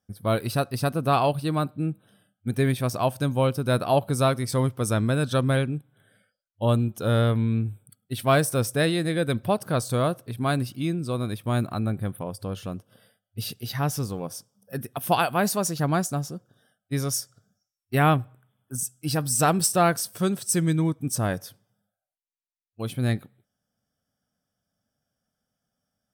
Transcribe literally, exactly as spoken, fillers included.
Weil ich, hat, ich hatte da auch jemanden, mit dem ich was aufnehmen wollte, der hat auch gesagt, ich soll mich bei seinem Manager melden. Und ähm, ich weiß, dass derjenige den Podcast hört. Ich meine nicht ihn, sondern ich meine einen anderen Kämpfer aus Deutschland. Ich, ich hasse sowas. Vor, weißt du, was ich am meisten hasse? Dieses, ja, ich habe samstags fünfzehn Minuten Zeit. Wo ich mir denke,